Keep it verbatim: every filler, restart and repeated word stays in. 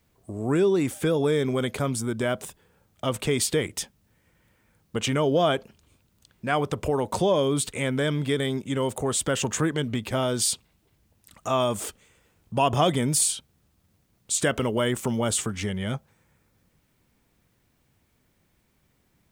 really fill in when it comes to the depth of K-State. But you know what? Now with the portal closed and them getting, you know, of course, special treatment because of Bob Huggins stepping away from West Virginia,